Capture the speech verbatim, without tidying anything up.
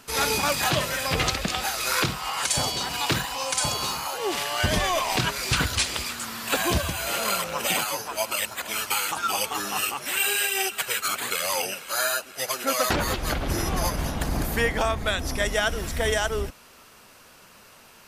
Fik ham, mand. Skal hjertet, skal hjertet.